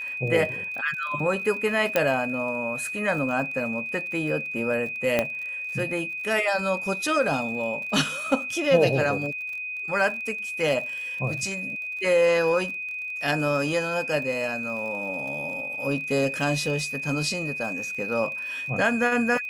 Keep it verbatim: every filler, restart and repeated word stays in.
で、あの置いておけないから、あの好きなのがあったら持ってっていいよって言われて、それで一回あの胡蝶蘭を綺麗だからも、もらってきて、うちで置いあの家の中であの置いて鑑賞して楽しんでたんですけど、だんだんだん